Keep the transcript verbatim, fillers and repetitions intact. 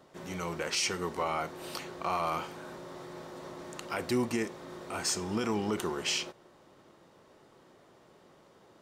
you know, that sugar vibe. Uh, I do get a little licorice.